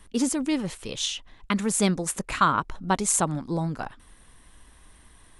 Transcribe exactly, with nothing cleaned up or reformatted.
It is a river fish and resembles the carp but is somewhat longer.